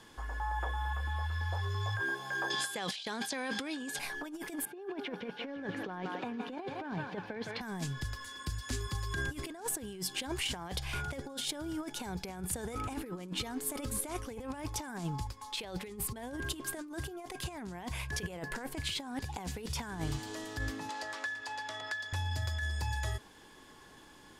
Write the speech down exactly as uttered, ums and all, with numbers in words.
Self-shots are a breeze when you can see what your picture looks like and get it right the first time. You can also use Jump Shot that will show you a countdown so that everyone jumps at exactly the right time. Children's Mode keeps them looking at the camera to get a perfect shot every time.